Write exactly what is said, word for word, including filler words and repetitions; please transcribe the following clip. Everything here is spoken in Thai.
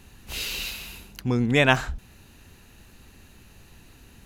มึงเนี่ยนะ